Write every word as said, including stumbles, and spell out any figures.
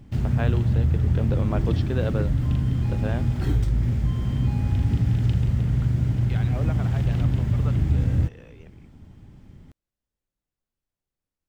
في حاله وساكت والكلام ده، ما ياخدش كده ابدا، انت فاهم؟ يعني هقول لك على حاجه، انا في فرضك